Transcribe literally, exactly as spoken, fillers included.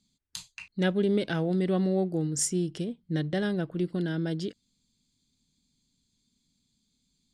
Nabulime awoomerwa muwogo omusiike naddala nga kuliko n'amagi